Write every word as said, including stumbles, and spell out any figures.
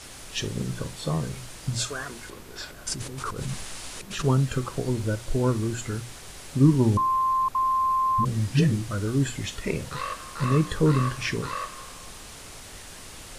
Children felt sorry and swam to him as fast as they could. Each one took hold of that poor rooster, Lulu and Jimmy by the rooster's tail, and they towed him to shore.